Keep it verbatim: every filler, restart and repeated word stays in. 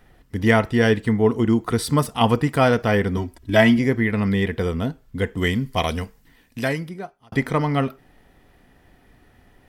വിദ്യാർത്ഥിയായിരിക്കുമ്പോൾ ഒരു ക്രിസ്മസ് അവധിക്കാലത്തായിരുന്നു ലൈംഗിക പീഡനം നേരിട്ടതെന്ന് ഗട്ട്വെയിൻ പറഞ്ഞു. ലൈംഗിക അതിക്രമങ്ങൾ